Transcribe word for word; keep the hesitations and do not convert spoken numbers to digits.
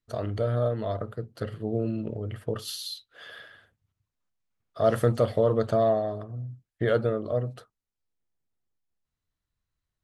عندها معركة الروم والفرس. عارف انت الحوار بتاع في أدنى الأرض؟